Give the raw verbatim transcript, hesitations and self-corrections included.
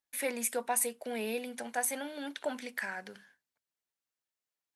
feliz que eu passei com ele, então tá sendo muito complicado.